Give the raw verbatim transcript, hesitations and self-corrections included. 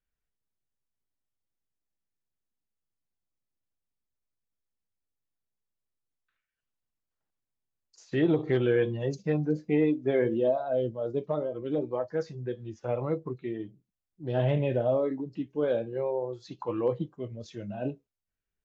Sí, lo que le venía diciendo es que debería, además de pagarme las vacas, indemnizarme porque me ha generado algún tipo de daño psicológico, emocional.